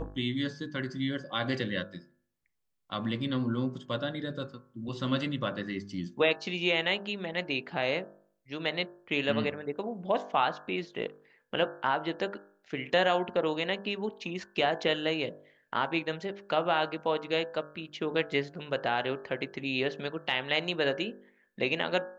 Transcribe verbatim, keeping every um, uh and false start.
Previous से thirty three years आगे चले जाते थे। अब लेकिन हम लोगों को कुछ पता नहीं रहता था, तो वो समझ ही नहीं पाते थे इस चीज को। वो एक्चुअली ये है ना कि मैंने देखा है, जो मैंने ट्रेलर वगैरह में हम्म। देखा, वो बहुत फास्ट पेस्ड है। मतलब आप जब तक फिल्टर आउट करोगे ना कि वो चीज क्या चल रही है, आप एकदम से कब आगे पहुंच गए कब पीछे हो गए, जैसे तुम बता रहे हो थर्टी थ्री ईयर्स, मेरे को टाइमलाइन नहीं बताती, लेकिन अगर